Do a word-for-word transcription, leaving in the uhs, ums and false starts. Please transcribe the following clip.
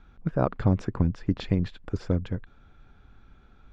Without consequence, he changed the subject.